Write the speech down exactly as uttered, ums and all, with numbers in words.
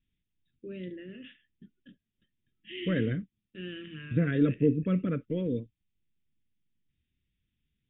Escuela. Escuela. O sea, y la puedo ocupar para todo.